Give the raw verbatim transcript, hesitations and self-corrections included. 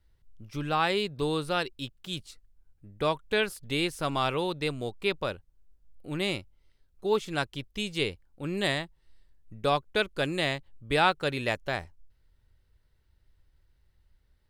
जुलाई दो ज्हार इक्की च डाक्टर्स डे समारोह् दे मौके पर उ'नें घोशना कीती जे उ'न्नै डाक्टर कन्नै ब्याह् करी लैता ऐ।